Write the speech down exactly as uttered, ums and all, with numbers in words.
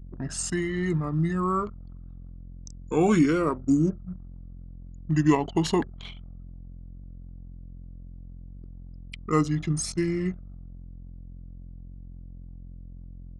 Let me see my mirror. Oh yeah, boo. Give you all close up. As you can see,